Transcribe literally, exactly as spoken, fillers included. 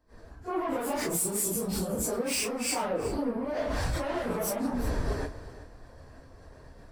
中国国家主席习近平九月十日上午应约同美国总统